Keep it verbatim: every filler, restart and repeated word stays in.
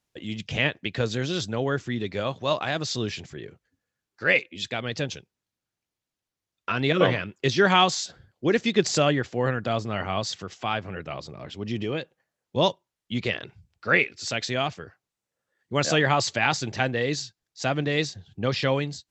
You can't because there's just nowhere for you to go. Well, I have a solution for you. Great. You just got my attention. On the other oh. hand, is your house, what if you could sell your four hundred thousand dollars house for five hundred thousand dollars? Would you do it? Well, you can. Great. It's a sexy offer. You want to yeah. sell your house fast in ten days, seven days, no showings?